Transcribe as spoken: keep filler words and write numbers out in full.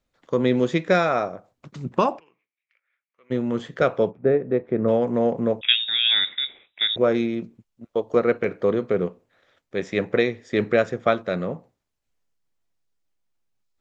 Con mi música pop, con mi música pop de, de que no, no, no tengo ahí un poco de repertorio, pero pues siempre, siempre hace falta, ¿no?